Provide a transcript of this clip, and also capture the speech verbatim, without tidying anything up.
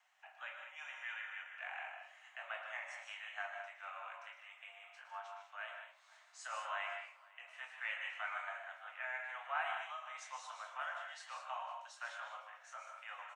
like really, really, really bad. And my parents hated having to go and take me games and watch me play. So like in fifth grade, they finally had enough. Like, Eric, you know, why do you love baseball so much? Why don't you just go help the Special Olympics on the field?